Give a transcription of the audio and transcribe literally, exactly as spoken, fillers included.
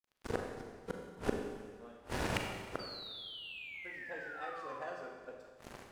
presentation actually has a, a